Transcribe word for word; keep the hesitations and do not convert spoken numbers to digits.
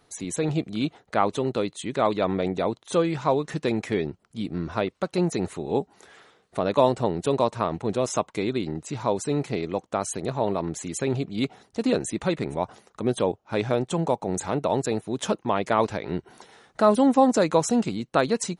時星協議，教宗對主教任命有最後嘅決定權，而唔係北京政府。梵蒂岡同中國談判咗十幾年之後，星期六達成一項臨時性協議。一啲人士批評話，咁樣做係向中國共產黨政府出賣教廷。教宗方濟各星期二第一次